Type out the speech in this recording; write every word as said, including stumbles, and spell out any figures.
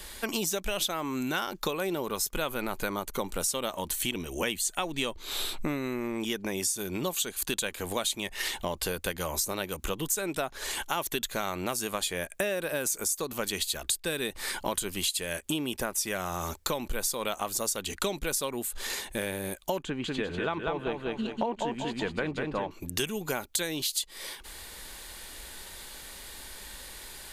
I zapraszam na kolejną rozprawę na temat kompresora od firmy Waves Audio, jednej z nowszych wtyczek właśnie od tego znanego producenta, a wtyczka nazywa się E R S sto dwadzieścia cztery, oczywiście imitacja kompresora, a w zasadzie kompresorów, e, oczywiście, oczywiście lampowych, lampowych i, i oczywiście, oczywiście będzie to druga część